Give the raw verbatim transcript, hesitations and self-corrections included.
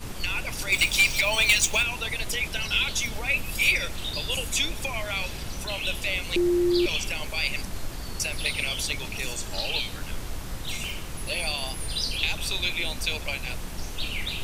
Not afraid to keep going as well. They're going to take down Achi right here. A little too far out from the family. Goes down by him. And picking up single kills all over now. They are absolutely on tilt right now.